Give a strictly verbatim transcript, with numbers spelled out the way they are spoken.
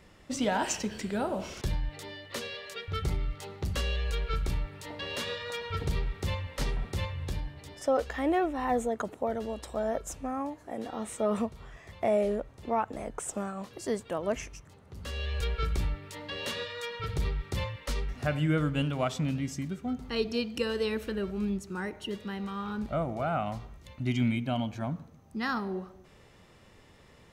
enthusiastic to go. So it kind of has like a portable toilet smell and also a rotten egg smell. This is delicious. Have you ever been to Washington, D C before? I did go there for the Women's March with my mom. Oh, wow. Did you meet Donald Trump? No.